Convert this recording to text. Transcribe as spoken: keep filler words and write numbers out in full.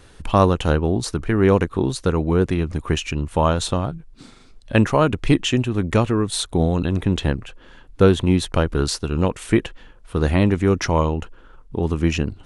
parlour tables, the periodicals that are worthy of the Christian fireside, and tried to pitch into the gutter of scorn and contempt those newspapers that are not fit for the hand of your child or the vision.